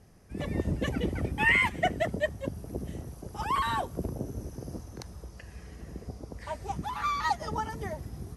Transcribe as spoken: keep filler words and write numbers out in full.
Oh! I can't. Ah! They went under.